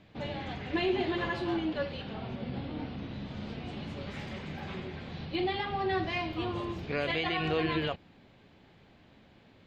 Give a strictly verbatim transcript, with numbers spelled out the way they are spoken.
May malakas yung window dito. Yun na lang muna, Ben. Yung grabe, lindol.